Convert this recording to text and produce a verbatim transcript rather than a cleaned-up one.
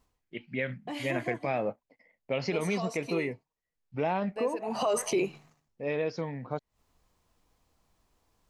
y bien, bien afelpado. Pero sí, lo Los mismo que el husky. tuyo. Debe ser Blanco, un husky. eres un